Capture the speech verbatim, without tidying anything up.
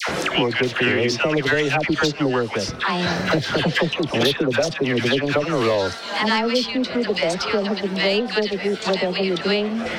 Or good for you. You sound like a very happy person to work with. I am. I wish you the best in your division governor role. And I wish you too the best. You have been very good at whatever you're doing.